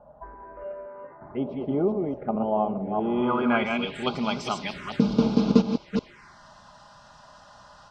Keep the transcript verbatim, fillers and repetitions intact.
H Q, coming along really nicely. It's looking like something.